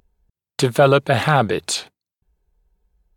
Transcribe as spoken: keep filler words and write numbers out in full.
Develop a habit.